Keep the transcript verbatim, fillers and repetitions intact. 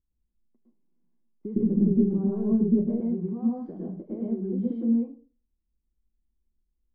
This is a big priority for every pastor, for every missionary.